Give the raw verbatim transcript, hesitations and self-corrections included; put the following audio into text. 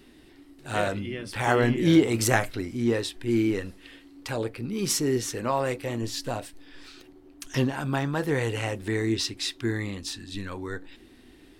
um, yeah, E S P, parent, yeah. e, exactly, E S P and telekinesis and all that kind of stuff. And my mother had had various experiences, you know, where